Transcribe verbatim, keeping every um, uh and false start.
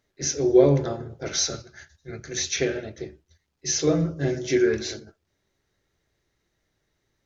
is a well-known person in Christianity, Islam and Judaism.